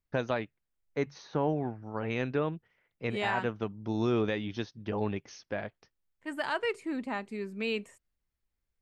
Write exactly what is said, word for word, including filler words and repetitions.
because like it's so random and out Yeah. of the blue that you just don't expect. Because the other two tattoos made